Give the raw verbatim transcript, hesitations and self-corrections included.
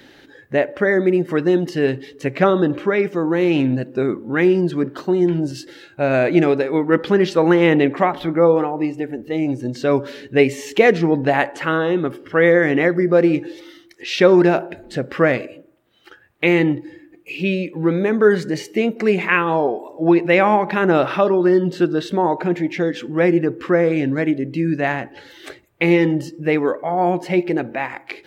That prayer meeting for them to, to come and pray for rain, that the rains would cleanse, uh, you know, that would replenish the land and crops would grow and all these different things. And so they scheduled that time of prayer and everybody showed up to pray. And he remembers distinctly how we, they all kind of huddled into the small country church ready to pray and ready to do that. And they were all taken aback